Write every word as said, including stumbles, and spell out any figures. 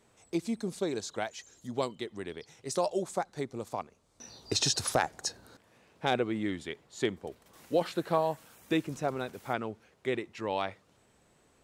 If you can feel a scratch, you won't get rid of it. It's like all fat people are funny. It's just a fact. How do we use it? Simple. Wash the car, decontaminate the panel, get it dry.